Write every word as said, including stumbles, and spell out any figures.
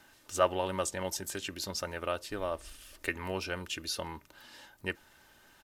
zavolali ma z nemocnice, či by som sa nevrátil a keď môžem, či by som ne...